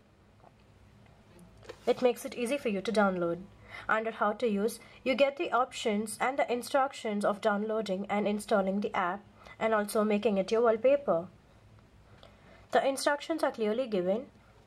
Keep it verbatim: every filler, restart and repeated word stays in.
It makes it easy for you to download. Under how to use, you get the options and the instructions of downloading and installing the app and also making it your wallpaper. The instructions are clearly given